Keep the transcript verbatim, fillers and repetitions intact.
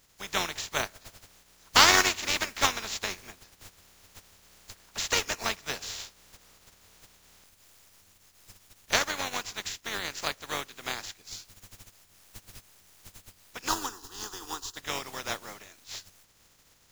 we don't expect. Irony can even come in a statement. A statement like this. Everyone wants an experience like the road to Damascus. But no one really wants to go to where that road ends.